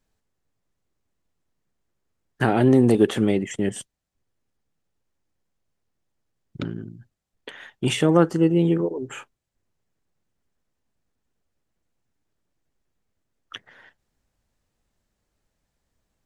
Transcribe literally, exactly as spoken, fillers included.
Ha, anneni de götürmeyi düşünüyorsun. Hmm. İnşallah dilediğin gibi olur.